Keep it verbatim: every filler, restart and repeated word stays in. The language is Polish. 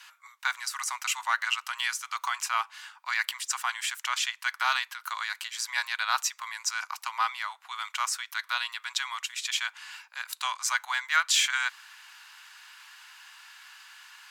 pewnie zwrócą też uwagę, że to nie jest do końca o jakimś cofaniu się w czasie i tak dalej, tylko o jakiejś zmianie relacji pomiędzy atomami a upływem czasu i tak dalej. Nie będziemy oczywiście się w to zagłębiać.